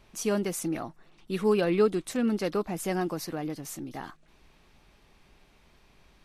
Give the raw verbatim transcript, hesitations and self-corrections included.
지연됐으며 이후 연료 누출 문제도 발생한 것으로 알려졌습니다.